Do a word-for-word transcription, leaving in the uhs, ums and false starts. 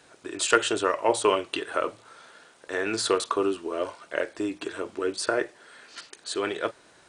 The instructions are also on GitHub and the source code as well at the GitHub website. So any up